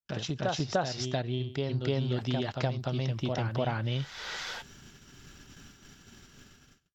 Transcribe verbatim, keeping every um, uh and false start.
La città, la città si sta riempiendo, riempiendo di accampamenti temporanei, temporanei